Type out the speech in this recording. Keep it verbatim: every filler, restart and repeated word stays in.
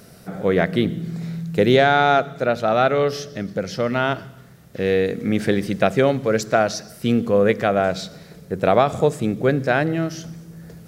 hoy aquí. Quería trasladaros en persona eh, mi felicitación por estas cinco décadas de trabajo, cincuenta años